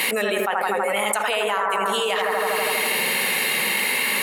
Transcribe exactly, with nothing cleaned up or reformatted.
เงินรีฟันคอยแน่จะพยายามเต็มที่อะ